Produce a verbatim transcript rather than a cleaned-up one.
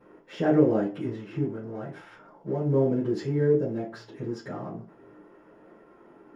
Shadow-like is human life. One moment it is here, the next it is gone.